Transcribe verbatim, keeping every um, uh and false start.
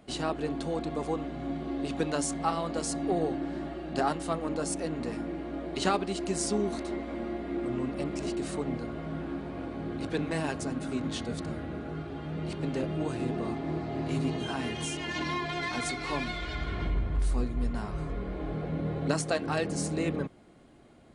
Ich habe den Tod überwunden. Ich bin das A und das O, der Anfang und das Ende. Ich habe dich gesucht und nun endlich gefunden. Ich bin mehr als ein Friedensstifter. Ich bin der Urheber ewigen Heils. Also komm und folge mir nach. Lass dein altes Leben im